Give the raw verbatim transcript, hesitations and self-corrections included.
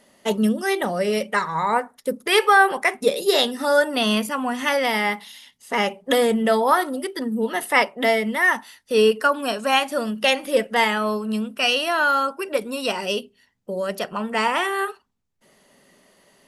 Là những cái đội đỏ trực tiếp á, một cách dễ dàng hơn nè, xong rồi hay là phạt đền đồ á, những cái tình huống mà phạt đền á thì công nghệ va thường can thiệp vào những cái ờ, quyết định như vậy của trận bóng đá á.